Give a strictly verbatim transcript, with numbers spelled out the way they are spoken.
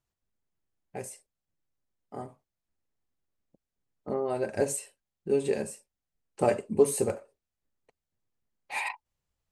آسيا. اه. اه لا، آسيا. جورجيا آسيا. طيب بص بقى.